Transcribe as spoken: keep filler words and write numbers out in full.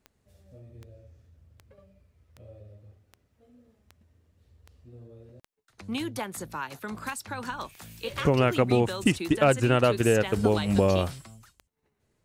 New Densify from Crest Pro Health. It actively rebuilds tooth density to extend the life of teeth.